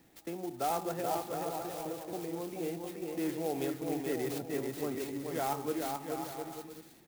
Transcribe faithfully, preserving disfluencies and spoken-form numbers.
tem mudado a relação com o meio ambiente, teve um aumento no interesse pelo plantio de árvores,